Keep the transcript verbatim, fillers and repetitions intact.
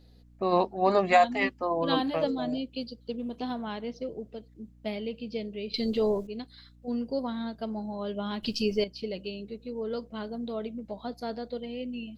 तो वो लोग जाते पुराने हैं तो वो लोग पुराने थोड़ा सा। जमाने के जितने भी मतलब हमारे से ऊपर पहले की जनरेशन जो होगी ना, उनको वहाँ का माहौल वहाँ की चीजें अच्छी लगेंगी, क्योंकि वो लोग भागम दौड़ी में बहुत ज्यादा तो रहे नहीं है।